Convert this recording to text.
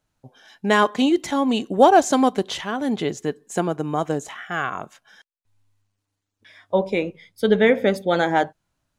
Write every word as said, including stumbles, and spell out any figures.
Now, can you tell me what are some of the challenges that some of the mothers have? Okay, so the very first one I had